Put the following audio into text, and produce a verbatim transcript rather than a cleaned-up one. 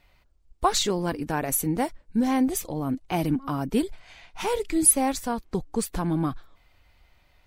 Baş Yollar İdarəsində mühəndis olan ərim Adil hər gün səhər saat doqquz tamama